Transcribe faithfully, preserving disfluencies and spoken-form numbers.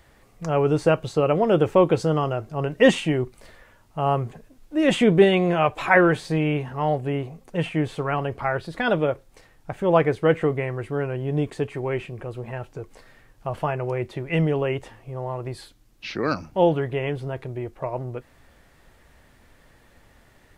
uh, with this episode. I wanted to focus in on a on an issue. Um, the issue being uh, piracy, all the issues surrounding piracy. It's kind of a, I feel like as retro gamers, we're in a unique situation because we have to uh, find a way to emulate, you know, a lot of these sure. older games, and that can be a problem. But